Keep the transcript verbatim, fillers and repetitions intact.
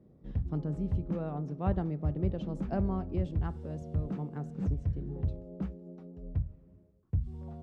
Fantasiefigur und so weiter. Mir bei dem Meterschoss immer irgendetwas, wo man ausgesetzt hat.